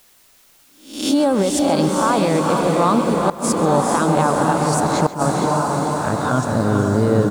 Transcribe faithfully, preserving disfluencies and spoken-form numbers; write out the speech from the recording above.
Tia risked getting fired if the wrong people at school found out about her sexuality. I constantly live